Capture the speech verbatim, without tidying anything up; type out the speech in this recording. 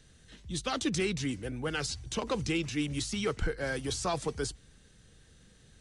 You start to daydream, and when I talk of daydream, you see your uh, yourself with this